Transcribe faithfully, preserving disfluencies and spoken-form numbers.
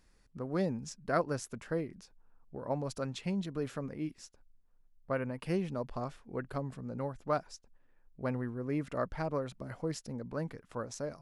The winds, doubtless the trades, were almost unchangeably from the east, but an occasional puff would come from the northwest, when we relieved our paddlers by hoisting a blanket for a sail.